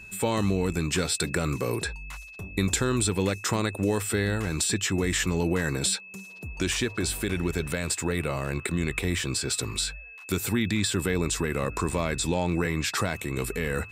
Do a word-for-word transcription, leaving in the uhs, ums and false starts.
far more than just a gunboat. In terms of electronic warfare and situational awareness, the ship is fitted with advanced radar and communication systems. The three D surveillance radar provides long-range tracking of air,